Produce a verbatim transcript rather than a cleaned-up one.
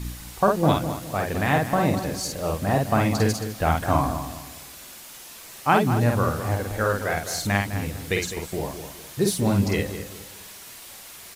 Part one by the Mad Scientist of mad scientist dot com. I've never had a paragraph smack me in the face before. This one did.